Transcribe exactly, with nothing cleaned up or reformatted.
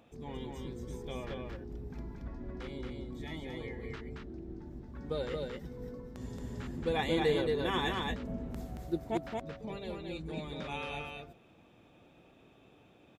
going to start in January, but but I ended, but I ended up, up not. not. The point, the point of me going live